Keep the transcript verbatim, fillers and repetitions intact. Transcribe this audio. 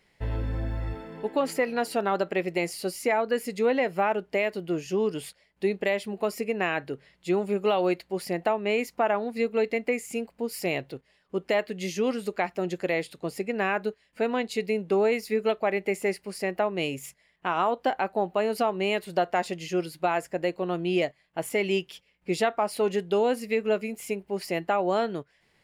O Conselho Nacional da Previdência Social decidiu elevar o teto dos juros do empréstimo consignado de um vírgula oito por cento ao mês para um vírgula oitenta e cinco por cento. O teto de juros do cartão de crédito consignado foi mantido em dois vírgula quarenta e seis por cento ao mês. A alta acompanha os aumentos da taxa de juros básica da economia, a Selic, que já passou de doze vírgula vinte e cinco por cento ao ano